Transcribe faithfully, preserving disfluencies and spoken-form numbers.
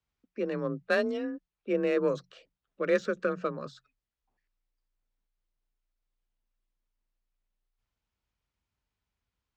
tiene montaña, tiene bosque. Por eso es tan famoso.